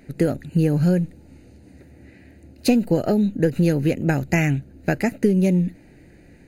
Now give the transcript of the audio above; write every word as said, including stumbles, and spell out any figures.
tượng nhiều hơn. Tranh của ông được nhiều viện bảo tàng và các tư nhân